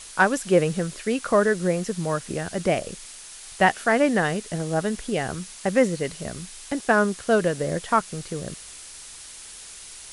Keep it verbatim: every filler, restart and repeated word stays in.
I was giving him three-quarter grains of morphia a day. That Friday night at eleven p m, I visited him and found Clodagh there talking to him.